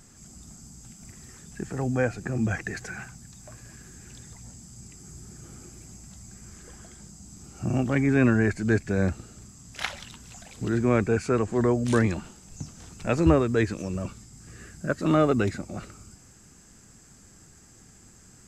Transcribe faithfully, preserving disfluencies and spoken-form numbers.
See if that old bass will come back this time. I don't think he's interested this time. We're just going to have to settle for the old brim. That's another decent one though. That's another decent one.